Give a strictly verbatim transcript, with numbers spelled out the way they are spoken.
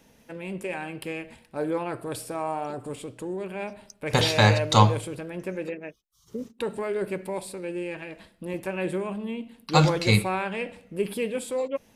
anche allora questa, questo tour perché voglio Perfetto. assolutamente vedere tutto quello che posso vedere nei tre giorni, lo voglio Ok. fare. Vi chiedo solo